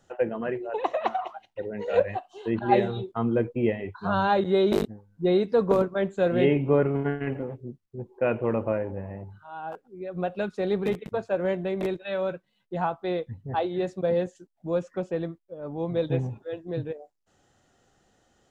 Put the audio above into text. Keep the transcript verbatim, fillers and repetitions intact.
तक हमारी बात हमारे सर्वेंट आ रहे हैं, तो इसलिए हम हम लकी हैं इसमें। हाँ यही यही तो गवर्नमेंट सर्वेंट, यही गवर्नमेंट का थोड़ा फायदा है। हाँ मतलब सेलिब्रिटी को सर्वेंट नहीं मिल रहे और यहाँ पे आई ए एस महेश बोस को वो मिल रहे सर्वेंट मिल रहे हैं।